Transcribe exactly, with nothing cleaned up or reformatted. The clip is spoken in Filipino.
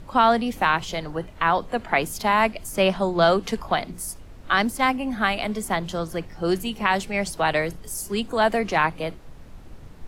quality fashion without the price tag, say hello to Quince. I'm snagging high-end essentials like cozy cashmere sweaters, sleek leather jackets,